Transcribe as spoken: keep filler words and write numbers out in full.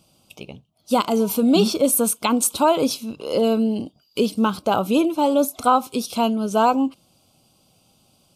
beschäftigen? Ja, also für mich mhm. ist das ganz toll. Ich, ähm, ich mache da auf jeden Fall Lust drauf. Ich kann nur sagen,